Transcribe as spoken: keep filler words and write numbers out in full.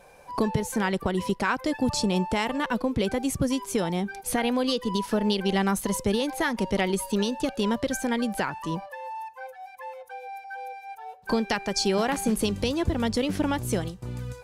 con personale qualificato e cucina interna a completa disposizione. Saremo lieti di fornirvi la nostra esperienza anche per allestimenti a tema personalizzati. Contattaci ora senza impegno per maggiori informazioni.